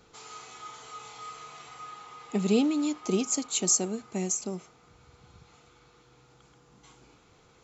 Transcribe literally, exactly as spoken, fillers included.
времени тридцать часовых поясов